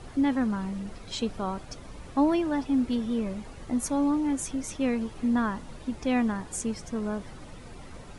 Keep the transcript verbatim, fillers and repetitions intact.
Never mind, she thought. Only let him be here, and so long as he's here he cannot, he dare not cease to love.